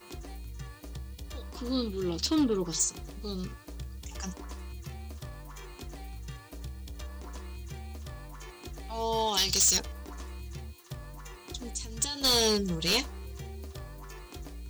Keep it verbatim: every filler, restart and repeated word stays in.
어, 그건 몰라. 처음 들어봤어. 그건 약간 어, 알겠어요. 좀 잔잔한 노래야?